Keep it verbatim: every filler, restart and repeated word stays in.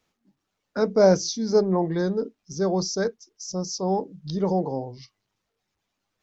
Impasse Suzanne Lenglen, zéro sept, cinq cents Guilherand-Granges